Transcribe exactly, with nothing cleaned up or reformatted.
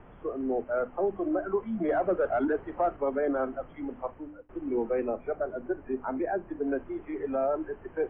انه صوت المألوئية ابدا الاتفاق ما بين الاقليم الخرطوم السني وبين جبل الدرزي عم بيؤدي بالنتيجه الى الاتفاق